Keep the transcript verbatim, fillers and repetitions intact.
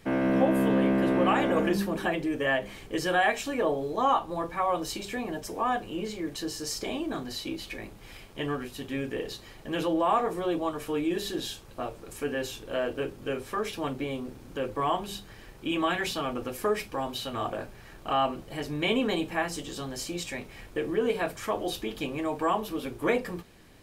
hopefully, because what I notice when I do that is that I actually get a lot more power on the C string, and it's a lot easier to sustain on the C string in order to do this. And there's a lot of really wonderful uses uh, for this. Uh, the, the first one being the Brahms E minor sonata, the first Brahms sonata, um, has many, many passages on the C string that really have trouble speaking. You know, Brahms was a great composer.